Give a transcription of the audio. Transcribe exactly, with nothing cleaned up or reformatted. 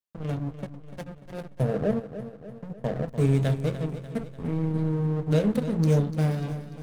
Làm khổ khổ thì là cái anh khách đến rất là nhiều, và